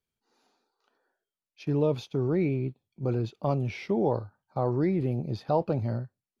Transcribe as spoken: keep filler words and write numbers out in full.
She loves to read, but is unsure how reading is helping her.